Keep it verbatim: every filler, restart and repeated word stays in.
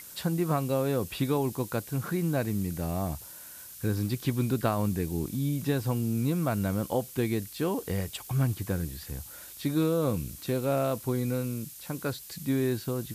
천디 반가워요. 비가 올 것 같은 흐린 날입니다. 그래서 이제 기분도 다운되고 이재성님 만나면 업되겠죠? 예, 조금만 기다려주세요. 지금 제가 보이는 창가 스튜디오에서 지금